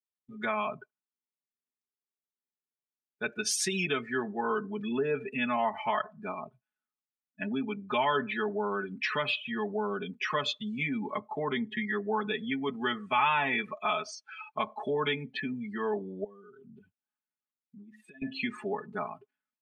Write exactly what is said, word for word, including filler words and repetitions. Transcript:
of God, that the seed of your word would live in our heart, God, and we would guard your word and trust your word and trust you according to your word, that you would revive us according to your word. We thank you for it, God.